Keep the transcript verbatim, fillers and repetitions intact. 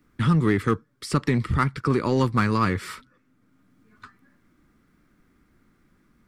hungry for something practically all of my life.